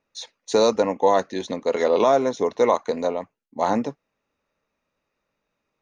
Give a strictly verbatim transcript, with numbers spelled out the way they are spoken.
Seda tänu kohati üsna kõrgele laele suurtele akendele. Vahendab